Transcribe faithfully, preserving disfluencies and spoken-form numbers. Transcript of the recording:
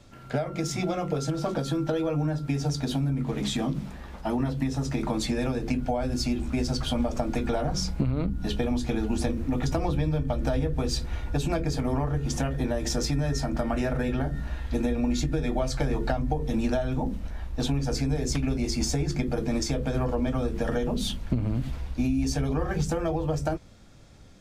Claro que sí. Bueno, pues en esta ocasión traigo algunas piezas que son de mi colección, algunas piezas que considero de tipo A, es decir, piezas que son bastante claras. Uh-huh. Esperemos que les gusten. Lo que estamos viendo en pantalla, pues, es una que se logró registrar en la ex hacienda de Santa María Regla, en el municipio de Huasca de Ocampo, en Hidalgo. Es una ex hacienda del siglo dieciséis que pertenecía a Pedro Romero de Terreros. Uh-huh. Y se logró registrar una voz bastante